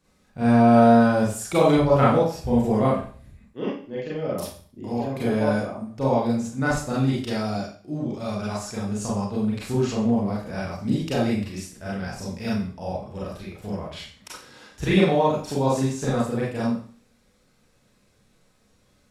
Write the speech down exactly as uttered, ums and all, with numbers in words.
Uh, ska vi hoppa framåt på en forward? Mm, det kan vi göra. Vi och uh, dagens nästan lika oöverraskande som att Dominik Furs som målvakt är att Mikael Lindqvist är med som en av våra tre forwards. Tre mål, två assist senaste veckan.